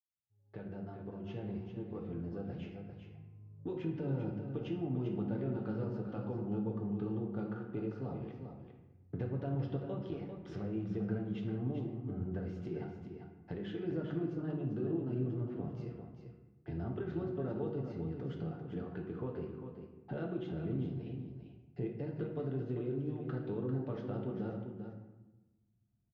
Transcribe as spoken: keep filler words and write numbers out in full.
когда нам поручали непрофильные задачи. В общем-то, почему мой батальон оказался в таком глубоком тылу, как Переславль? Да потому что оки в своей безграничной мудрости решили закрыть с нами дыру на Южном фронте. И нам пришлось поработать не то что легкой пехотой, а обычной линейной. И это подразделению, которому по штату дар